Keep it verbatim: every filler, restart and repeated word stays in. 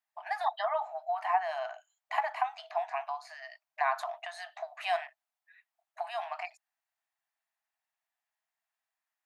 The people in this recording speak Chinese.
那种牛肉火锅，它的它的汤底通常都是哪种？就是普遍普遍我们可以